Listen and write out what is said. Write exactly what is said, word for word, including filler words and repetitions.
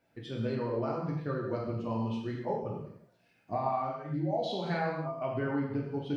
and they are allowed to carry weapons on the street openly. Uh, you also have a very difficult situation.